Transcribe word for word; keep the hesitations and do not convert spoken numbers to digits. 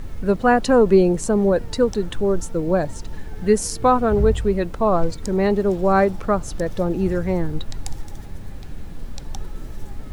The plateau being somewhat tilted towards the west, this spot on which we had paused commanded a wide prospect on either hand.